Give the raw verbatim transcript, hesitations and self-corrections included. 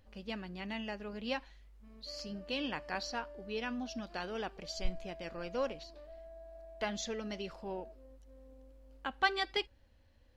aquella mañana en la droguería sin que en la casa hubiéramos notado la presencia de roedores. Tan solo me dijo: «Apáñate,